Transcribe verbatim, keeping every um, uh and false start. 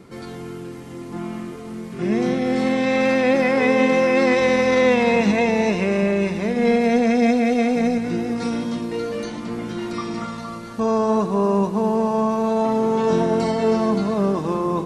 हो हो हो